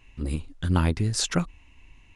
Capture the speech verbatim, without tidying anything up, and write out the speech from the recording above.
Suddenly an idea struck